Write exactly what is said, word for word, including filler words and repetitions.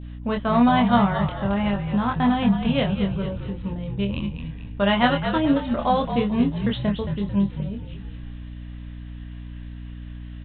with all my heart, though I have not an idea who little Susan may be. But I have a kindness for all Susans, for simple Susan's sake.